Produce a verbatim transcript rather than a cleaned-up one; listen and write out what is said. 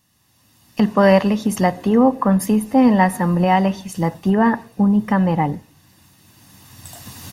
El poder legislativo consiste en la Asamblea Legislativa Unicameral.